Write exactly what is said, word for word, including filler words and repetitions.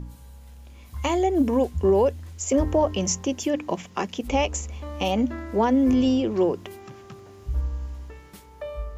Allenbrook Road, Singapore Institute of Architects, and Wan Lee Road.